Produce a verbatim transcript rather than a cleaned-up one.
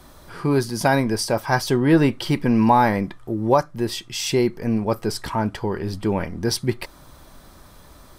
who is designing this stuff has to really keep in mind what this shape and what this contour is doing. This becomes